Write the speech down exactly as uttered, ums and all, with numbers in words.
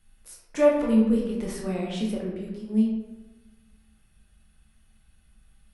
It's dreadfully wicked to swear, she said rebukingly.